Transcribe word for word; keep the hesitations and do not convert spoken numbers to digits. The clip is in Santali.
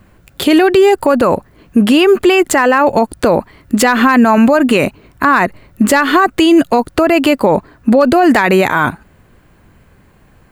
ᱠᱷᱮᱞᱳᱰᱤᱭᱟᱹ ᱠᱚᱫᱚ ᱜᱮᱢ ᱯᱞᱮ ᱪᱟᱞᱟᱣ ᱚᱠᱛᱚ ᱡᱟᱦᱟᱸ ᱱᱚᱢᱵᱚᱨ ᱜᱮ ᱟᱨ ᱡᱟᱦᱟᱸ ᱛᱤᱱ ᱚᱠᱛᱚ ᱨᱮᱜᱮ ᱠᱚ ᱵᱚᱫᱚᱞ ᱫᱟᱲᱮᱭᱟᱜᱼᱟ ᱾